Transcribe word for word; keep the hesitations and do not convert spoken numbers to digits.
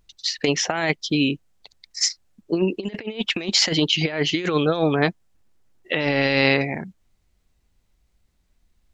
se pensar que, independentemente se a gente reagir ou não, né? É...